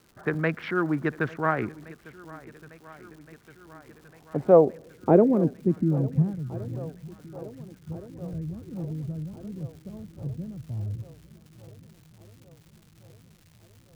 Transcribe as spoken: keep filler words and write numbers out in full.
and make sure we get this right. And so, I don't want to stick you in a category. I don't know. I don't want to. I don't know. What I want you to do is I want you to self-identify